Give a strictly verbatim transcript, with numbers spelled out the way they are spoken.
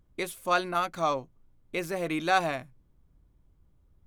ਇਸ ਫ਼ਲ ਨਾ ਖਾਓ। ਇਹ ਜ਼ਹਿਰੀਲਾ ਹੈ।